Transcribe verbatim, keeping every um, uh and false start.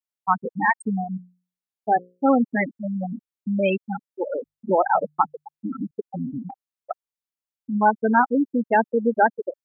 out-of-pocket maximum, but co-insurance premium may count towards your out-of-pocket maximum depending on how. Last but not least, we've got the deductible.